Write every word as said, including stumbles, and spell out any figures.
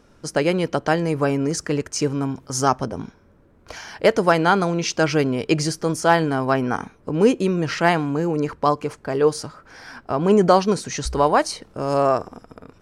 состояние тотальной войны с коллективным Западом. Это война на уничтожение, экзистенциальная война. Мы им мешаем, мы у них палки в колесах. Мы не должны существовать,